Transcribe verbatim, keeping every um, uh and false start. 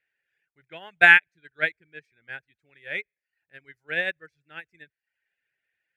We've gone back to the Great Commission in Matthew twenty-eight, and we've read verses nineteen and